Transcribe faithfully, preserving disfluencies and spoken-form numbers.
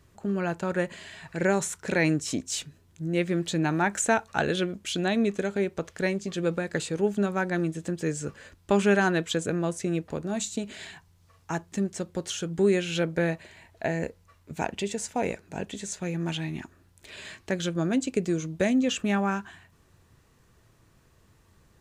akumulatory rozkręcić. Nie wiem, czy na maksa, ale żeby przynajmniej trochę je podkręcić, żeby była jakaś równowaga między tym, co jest pożerane przez emocje niepłodności, a tym, co potrzebujesz, żeby e, walczyć o swoje, walczyć o swoje marzenia. Także w momencie, kiedy już będziesz miała